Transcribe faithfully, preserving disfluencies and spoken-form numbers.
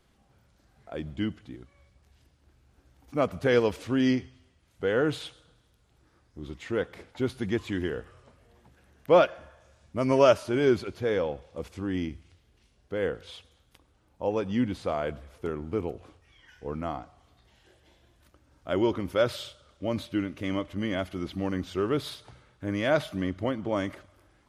I duped you. It's not the tale of three bears. It was a trick just to get you here. But nonetheless, it is a tale of three bears. I'll let you decide if they're little or not. I will confess, one student came up to me after this morning's service, and he asked me point blank,